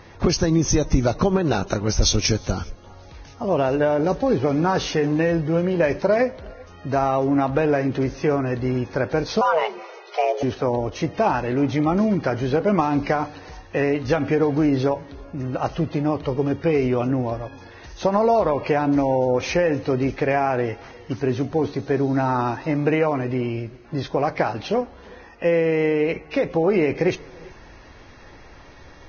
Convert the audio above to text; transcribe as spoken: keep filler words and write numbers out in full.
questa iniziativa? Com'è nata questa società? Allora, la, la Polison nasce nel duemilatré da una bella intuizione di tre persone, che giusto citare: Luigi Manunta, Giuseppe Manca e Giampiero Guiso, a tutti noto come Peio a Nuoro. Sono loro che hanno scelto di creare i presupposti per una embrione di, di scuola calcio, eh, che poi è cresciuta